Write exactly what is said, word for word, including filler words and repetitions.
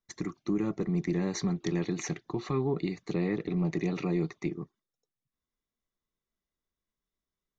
Esta estructura permitirá desmantelar el sarcófago y extraer el material radioactivo.